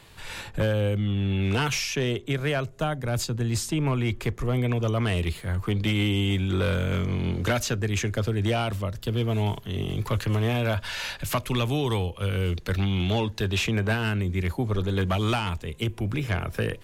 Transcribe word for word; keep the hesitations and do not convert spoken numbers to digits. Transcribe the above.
Eh, nasce in realtà grazie a degli stimoli che provengono dall'America, quindi il, grazie a dei ricercatori di Harvard che avevano in qualche maniera fatto un lavoro eh, per molte decine d'anni di recupero delle ballate e pubblicate,